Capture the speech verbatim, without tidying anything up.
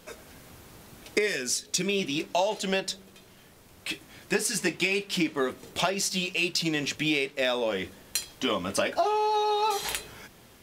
is, to me, the ultimate. This is the gatekeeper of Paiste eighteen inch B eight alloy doom. It's like, oh!